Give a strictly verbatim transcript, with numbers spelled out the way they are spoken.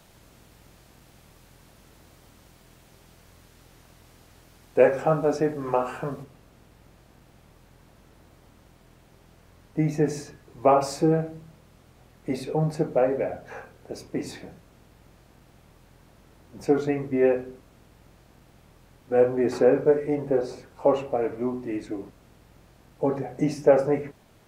Der kann das eben machen. Dieses Wasser ist unser Beiwerk, das bisschen. Und so sind wir, werden wir selber in das kostbare Blut Jesu. Und ist das nicht